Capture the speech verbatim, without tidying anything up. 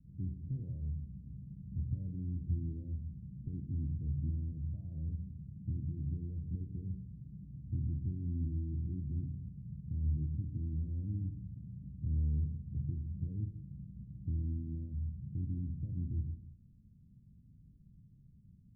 before, according to uh, statements of my father, Mister J F Baker, who became the agent of the cooking land uh, at this place in uh, eighteen seventy.